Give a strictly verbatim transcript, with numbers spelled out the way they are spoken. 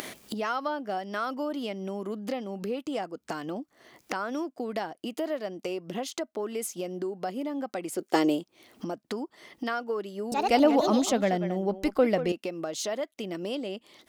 ಯಾವಾಗ ನಾಗೋರಿಯನ್ನು ರುದ್ರನು ಭೇಟಿಯಾಗುತ್ತಾನೋ, ತಾನೂ ಕೂಡ ಇತರರಂತೆ ಭ್ರಷ್ಟ ಪೊಲೀಸ್ ಎಂದು ಬಹಿರಂಗಪಡಿಸುತ್ತಾನೆ ಮತ್ತು ನಾಗೋರಿಯು ಕೆಲವು ಅಂಶಗಳನ್ನು ಒಪ್ಪಿಕೊಳ್ಳಬೇಕೆಂಬ ಷರತ್ತಿನ ಮೇಲೆ